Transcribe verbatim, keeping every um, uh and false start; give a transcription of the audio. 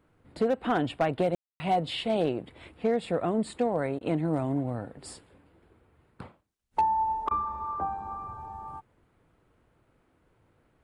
to the punch by getting her head shaved. Here's her own story in her own words.